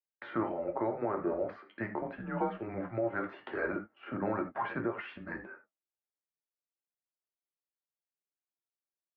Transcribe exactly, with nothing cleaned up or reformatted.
sera encore moins dense et continuera son mouvement vertical selon la poussée d'Archimède.